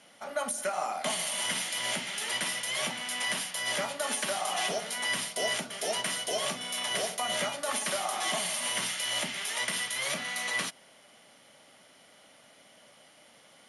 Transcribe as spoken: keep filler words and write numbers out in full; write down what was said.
Gangnam Style. Gangnam Style. Op, op, op, op, oppa Gangnam Style.